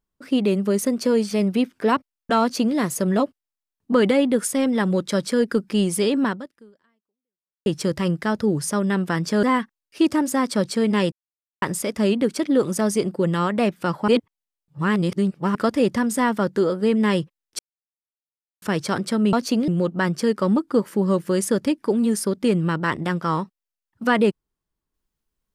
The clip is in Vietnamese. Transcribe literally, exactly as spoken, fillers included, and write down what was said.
khi đến với sân chơi Gen vi ai pi Club, đó chính là Xâm Lốc. Bởi đây được xem là một trò chơi cực kỳ dễ mà bất cứ ai cũng thể trở thành cao thủ sau năm ván chơi ra. Khi tham gia trò chơi này, bạn sẽ thấy được chất lượng giao diện của nó đẹp và khoa học. Có thể tham gia vào tựa game này, phải chọn cho mình đó chính là một bàn chơi có mức cược phù hợp với sở thích cũng như số tiền mà bạn đang có. Và để